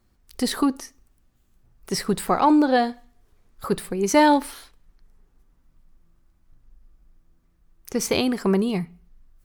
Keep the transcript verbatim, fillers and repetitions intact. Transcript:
Het is goed. Het is goed voor anderen. Goed voor jezelf. Het is de enige manier.